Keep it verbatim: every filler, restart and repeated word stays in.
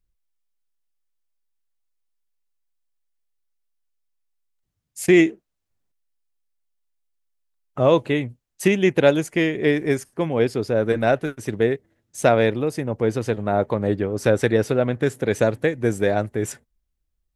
Sí, ah, ok. Sí, literal es que e- es, como eso, o sea, de nada te sirve saberlo si no puedes hacer nada con ello. O sea, sería solamente estresarte desde antes.